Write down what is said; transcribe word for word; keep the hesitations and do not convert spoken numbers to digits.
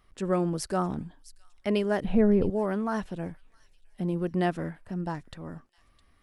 Jerome was gone, and he let Harriet Warren laugh at her, and he would never come back to her.